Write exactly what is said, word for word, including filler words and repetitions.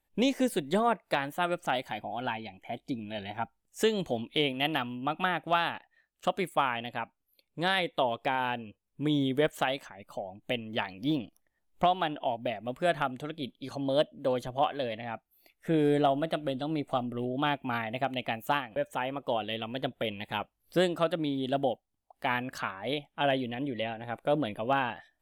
นี่คือสุดยอดการสร้างเว็บไซต์ขายของออนไลน์อย่างแท้จริงเลยนะครับซึ่งผมเองแนะนำมากๆว่า Shopify นะครับง่ายต่อการมีเว็บไซต์ขายของเป็นอย่างยิ่งเพราะมันออกแบบมาเพื่อทำธุรกิจอีคอมเมิร์ซโดยเฉพาะเลยนะครับคือเราไม่จำเป็นต้องมีความรู้มากมายนะครับในการสร้างเว็บไซต์มาก่อนเลยเราไม่จำเป็นนะครับซึ่งเขาจะมีระบบการขายอะไรอยู่นั้นอยู่แล้วนะครับก็เหมือนกับว่า